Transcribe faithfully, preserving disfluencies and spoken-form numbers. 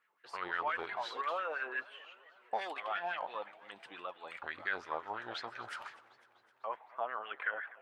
Oh, you're on the boost. Holy cow. People are meant to be leveling. Are you guys leveling or something? Oh, I don't really care.